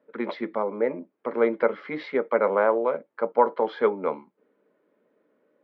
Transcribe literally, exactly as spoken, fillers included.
principalment per la interfície paral·lela que porta el seu nom.